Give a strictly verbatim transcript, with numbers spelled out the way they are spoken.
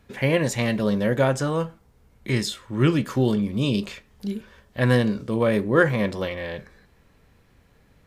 Japan is handling their Godzilla is really cool and unique. Yeah. And then the way we're handling it,